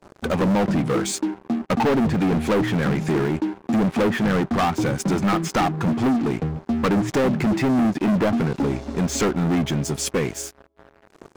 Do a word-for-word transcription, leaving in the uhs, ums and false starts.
of a multiverse. According to the inflationary theory, the inflationary process does not stop completely, but instead continues indefinitely in certain regions of space.